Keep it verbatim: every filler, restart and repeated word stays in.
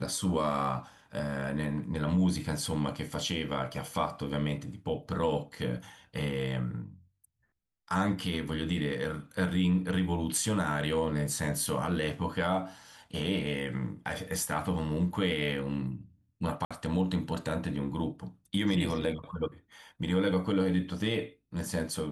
la sua, eh, ne- nella musica, insomma, che faceva, che ha fatto ovviamente di pop rock, ehm, anche, voglio dire, ri- rivoluzionario, nel senso all'epoca, e ehm, è, è stato comunque un- una parte molto importante di un gruppo. Io mi Sì, sì. ricollego a quello che, mi ricollego a quello che hai detto te, nel senso